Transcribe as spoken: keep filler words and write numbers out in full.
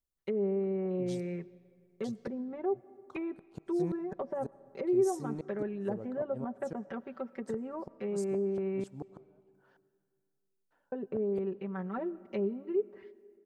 Eh, el primero que tuve, o sea, he vivido más, pero el, así de los más catastróficos que te digo, eh, el, el Emanuel e Ingrid.